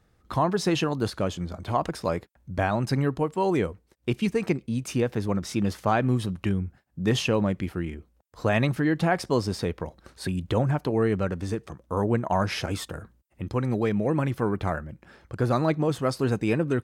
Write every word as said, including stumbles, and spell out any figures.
Conversational discussions on topics like balancing your portfolio. If you think an E T F is one of Sina's five moves of doom, this show might be for you. Planning for your tax bills this April, so you don't have to worry about a visit from Erwin R. Shyster. And putting away more money for retirement, because unlike most wrestlers at the end of their